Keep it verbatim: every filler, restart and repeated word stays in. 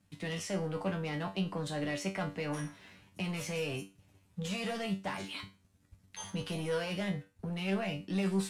en el segundo colombiano en consagrarse campeón en ese Giro de Italia. Mi querido Egan, un héroe, ¿le gustó?